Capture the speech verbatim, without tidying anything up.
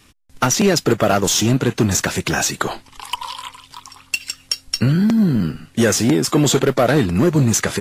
Así has preparado siempre tu Nescafé clásico. Mmm, y así es como se prepara el nuevo Nescafé.